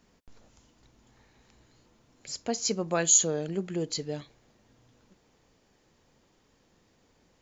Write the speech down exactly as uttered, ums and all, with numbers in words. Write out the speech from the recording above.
спасибо большое люблю тебя